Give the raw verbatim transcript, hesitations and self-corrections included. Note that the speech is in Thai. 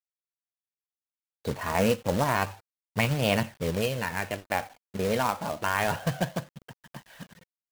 สุดท้ายผมว่าไม่แน่นะเดี๋ยวนี้หนังอาจจะแบบหนีไม่รอดเต่าตายว่ะ